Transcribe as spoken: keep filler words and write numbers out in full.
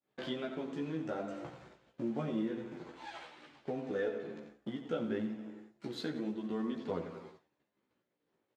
Aqui na continuidade, um banheiro completo e também o segundo dormitório.